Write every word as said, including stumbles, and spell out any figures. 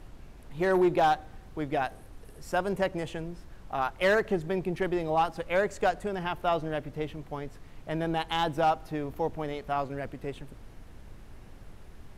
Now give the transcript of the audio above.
here we've got we've got seven technicians. Uh, Eric has been contributing a lot, so Eric's got two and a half thousand reputation points, and then that adds up to four point eight thousand reputation